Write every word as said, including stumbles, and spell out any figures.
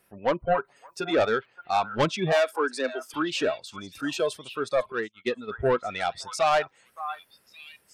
from one port to the other. Um, once you have, for example, three shells, you need three shells for the first upgrade. You get into the port on the opposite side.